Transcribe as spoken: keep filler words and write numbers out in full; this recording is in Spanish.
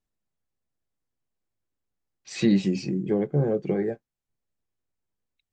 Sí, sí, sí, yo hablé con él el otro día.